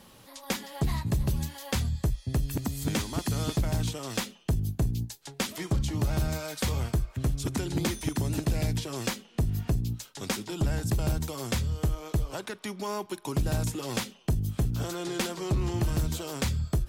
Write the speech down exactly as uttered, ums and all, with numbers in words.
Feel my thug passion. Be what you ask for. So tell me if you want action. Until the lights back on. I got the one we could last long. And I never knew my chance.